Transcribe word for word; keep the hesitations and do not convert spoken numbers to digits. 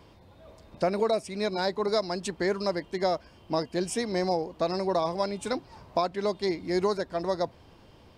తను కూడా సీనియర్ నాయకుడిగా మంచి పేరున్న వ్యక్తిగా మాకు తెలిసి మేము తనను కూడా ఆహ్వానించడం, పార్టీలోకి ఈ రోజు కండువా